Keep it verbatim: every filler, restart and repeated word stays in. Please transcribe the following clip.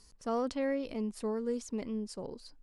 Solitary and sorely smitten souls.